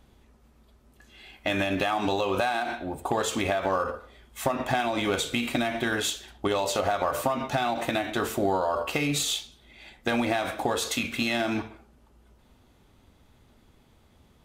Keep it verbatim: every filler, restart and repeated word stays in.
And then down below that, of course, we have our front panel U S B connectors. We also have our front panel connector for our case. Then we have, of course, T P M,